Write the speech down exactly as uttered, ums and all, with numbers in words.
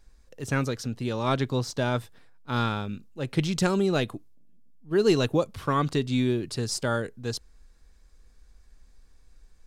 It sounds like some theological stuff. Um, like, could you tell me, like, really, like, what prompted you to start this?